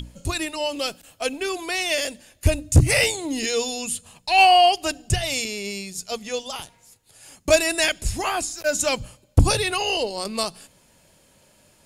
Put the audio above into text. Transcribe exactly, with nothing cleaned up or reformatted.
putting on the, a new man continues all the days of your life. But in that process of putting on,